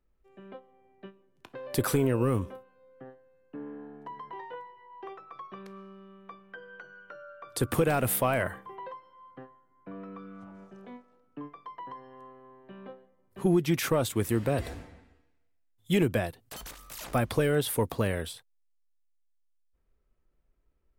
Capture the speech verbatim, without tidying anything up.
To clean your room. To put out a fire. Who would you trust with your bed? Unibed, by players for players.